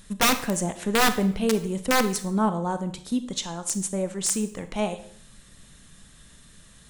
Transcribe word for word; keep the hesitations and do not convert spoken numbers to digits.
Bah, Cosette, for they have been paid. The authorities will not allow them to keep the child since they have received their pay.